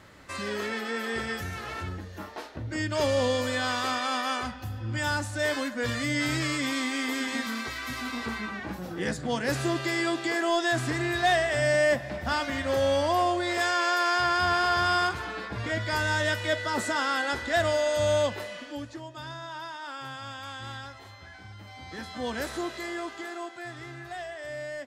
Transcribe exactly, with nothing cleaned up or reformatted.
Mi novia me hace muy feliz y es por eso que yo quiero decirle a mi novia que cada día que pasa la quiero mucho más. Es por eso que yo quiero pedirle